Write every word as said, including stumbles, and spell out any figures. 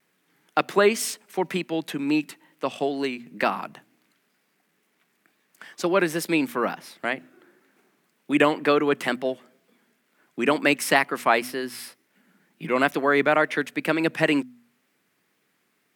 A place for people to meet the holy God. So what does this mean for us, right? We don't go to a temple. We don't make sacrifices. You don't have to worry about our church becoming a petting